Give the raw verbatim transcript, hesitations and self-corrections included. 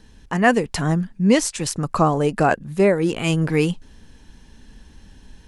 Another time, Mistress Macaulay got very angry.